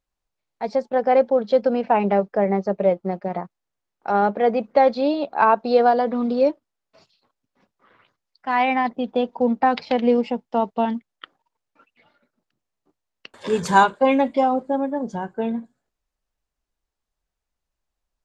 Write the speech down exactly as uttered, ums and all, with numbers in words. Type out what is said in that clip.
अशाच प्रकारे पुढचे तुम्ही फाइंड आउट करण्याचा प्रयत्न करा. प्रदीप्ता जी, आप ये वाला ढूंढिए. काय येणार तिथे? कोणता अक्षर लिहू शकतो आपण? ये झाकण क्या होता मैडम? झाकण